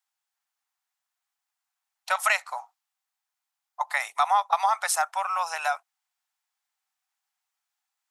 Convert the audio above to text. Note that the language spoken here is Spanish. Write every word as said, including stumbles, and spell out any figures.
Te ofrezco. Ok, vamos, a- vamos a empezar por los de la...